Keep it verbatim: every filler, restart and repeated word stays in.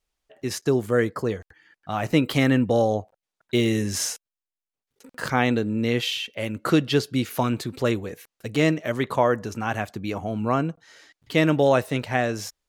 is still very clear. Uh, I think Cannonball is kind of niche and could just be fun to play with. Again, every card does not have to be a home run. Cannonball, I think, has